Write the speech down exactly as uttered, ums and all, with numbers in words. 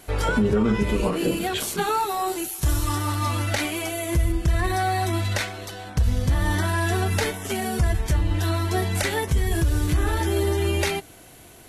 你的问题就到这里了。